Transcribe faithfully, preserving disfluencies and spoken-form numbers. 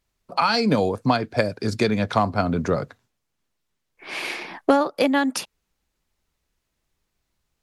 I know if my pet is getting a compounded drug? Well, in Ontario,